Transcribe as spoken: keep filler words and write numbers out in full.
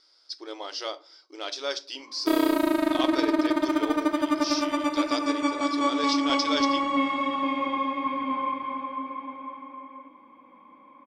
spunem așa, în același timp să apere drepturile omului și tratatele internaționale și în același timp